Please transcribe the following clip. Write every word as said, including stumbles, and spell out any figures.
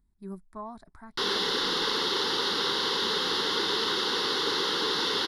You have bought a practice.